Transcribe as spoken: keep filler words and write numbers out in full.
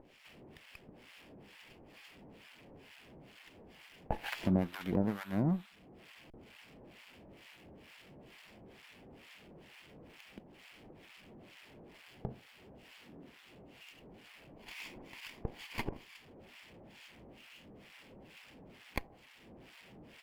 And I do the other one now.